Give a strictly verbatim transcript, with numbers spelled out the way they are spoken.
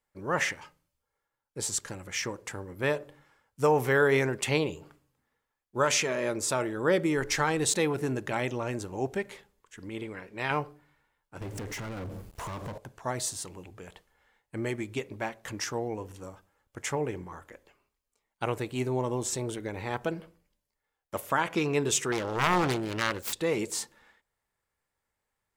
in Russia. This is kind of a short-term event, though very entertaining. Russia and Saudi Arabia are trying to stay within the guidelines of OPEC, which are meeting right now. I think they're trying to prop up the prices a little bit and maybe getting back control of the petroleum market. I don't think either one of those things are going to happen. The fracking industry alone in the United States